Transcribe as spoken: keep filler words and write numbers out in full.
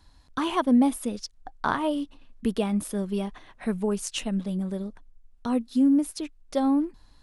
I have a message. I... began Sylvia, her voice trembling a little. Are you Mister Doan?